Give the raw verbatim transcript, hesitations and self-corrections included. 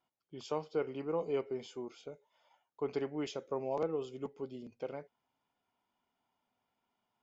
Il software libero e open source contribuisce a promuovere lo sviluppo di Internet